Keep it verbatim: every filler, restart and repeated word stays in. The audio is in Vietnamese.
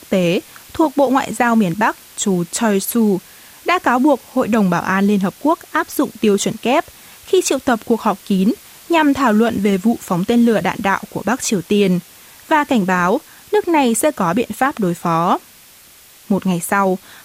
tế thuộc Bộ Ngoại giao miền Bắc Cho Chol-su đã cáo buộc Hội đồng Bảo an Liên Hợp Quốc áp dụng tiêu chuẩn kép khi triệu tập cuộc họp kín nhằm thảo luận về vụ phóng tên lửa đạn đạo của Bắc Triều Tiên và cảnh báo nước này sẽ có biện pháp đối phó. Một ngày sau,